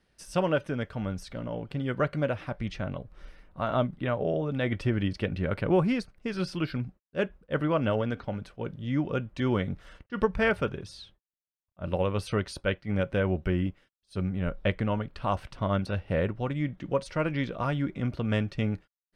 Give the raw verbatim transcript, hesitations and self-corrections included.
Someone left in the comments going, "Oh, can you recommend a happy channel? I, I'm, you know, all the negativity is getting to you." Okay, well, here's here's a solution. Let everyone know in the comments what you are doing to prepare for this. A lot of us are expecting that there will be some, you know, economic tough times ahead. What do you do? What strategies are you implementing